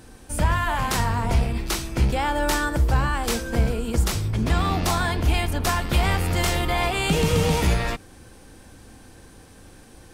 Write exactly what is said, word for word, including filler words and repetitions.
Side, gather around the fireplace, and no one cares about yesterday.